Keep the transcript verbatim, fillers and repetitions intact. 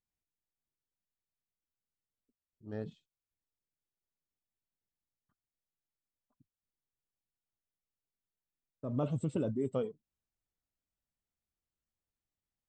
ماشي. طب ملح وفلفل قد ايه طيب؟